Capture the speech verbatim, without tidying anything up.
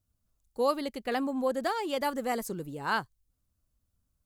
கோவிலுக்கு கிளம்பும்போது தான் ஏதாவது வேல சொல்லுவியா?